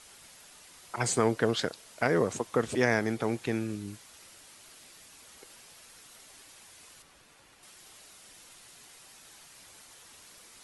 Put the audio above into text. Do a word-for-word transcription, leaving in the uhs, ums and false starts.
حاسس ان أنا ممكن امشي. ايوه فكر فيها، يعني انت ممكن.